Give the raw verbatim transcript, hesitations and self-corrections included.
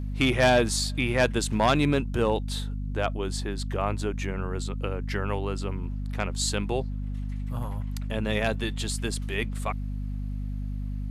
He has he had this monument built that was his gonzo journalism, uh, journalism kind of symbol. Uh-huh. And they had the, just this big fuck